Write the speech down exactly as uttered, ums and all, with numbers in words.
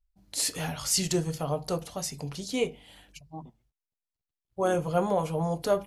C'est- Alors, si je devais faire un top trois c'est compliqué. Genre, ouais, vraiment, genre mon top